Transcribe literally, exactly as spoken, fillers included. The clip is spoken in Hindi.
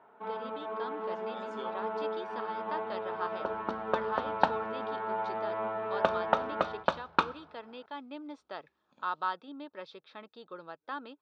गरीबी कम करने में राज्य की सहायता कर रहा है। पढ़ाई छोड़ने की उच्च दर और माध्यमिक शिक्षा पूरी करने का निम्न स्तर, आबादी में प्रशिक्षण की गुणवत्ता में